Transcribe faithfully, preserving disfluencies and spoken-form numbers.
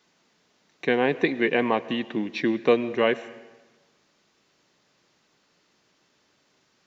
Can I Take The M R T to Chiltern Drive?